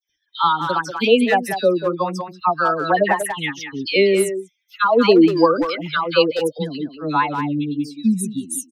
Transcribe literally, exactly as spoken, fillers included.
Um, but on today's episode, we're going to cover what a vaccine actually is, how they work, and how they ultimately provide immunity to disease.